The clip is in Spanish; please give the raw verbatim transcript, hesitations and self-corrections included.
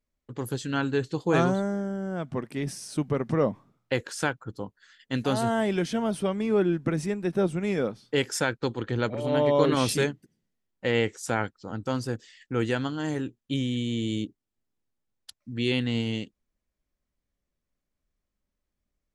profesional de estos juegos. Ah, porque es super pro. Exacto. Entonces, Ah, y lo llama su amigo el presidente de Estados Unidos. exacto, porque es la persona que Oh, shit. conoce. Exacto. Entonces, lo llaman a él y viene